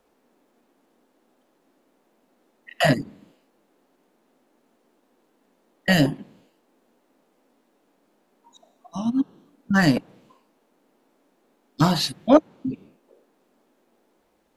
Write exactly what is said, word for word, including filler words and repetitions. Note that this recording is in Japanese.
ええ、ええ、ああ、はい。あ、すごい。